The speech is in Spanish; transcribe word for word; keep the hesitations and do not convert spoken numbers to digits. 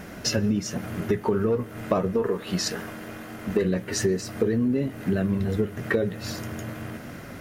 lisa, de color pardo rojiza, de la que se desprenden láminas verticales.